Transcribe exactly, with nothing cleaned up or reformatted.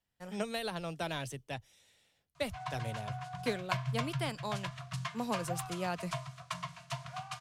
No meillähän on tänään sitten pettäminen. Kyllä. Ja miten on mahdollisesti jääty